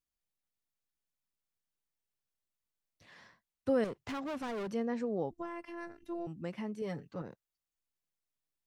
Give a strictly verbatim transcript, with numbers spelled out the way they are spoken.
对，他会发邮件，但是我不爱看，就我没看见。对，